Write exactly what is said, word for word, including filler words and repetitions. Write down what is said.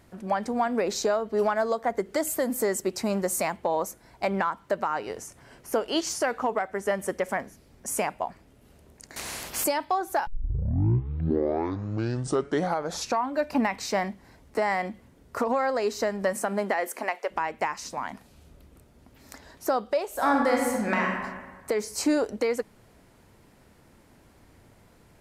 one-to-one ratio, we want to look at the distances between the samples and not the values. So each circle represents a different sample. Samples that one means that they have a stronger connection than correlation than something that is connected by a dashed line. So based on this map, there's two, there's a